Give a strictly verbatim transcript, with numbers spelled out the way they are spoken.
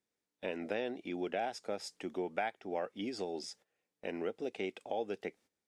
And then he would ask us to go back to our easels and replicate all the te-